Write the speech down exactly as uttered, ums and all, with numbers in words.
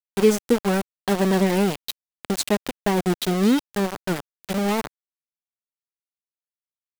It is the work of another age, constructed by the genii of earth and water.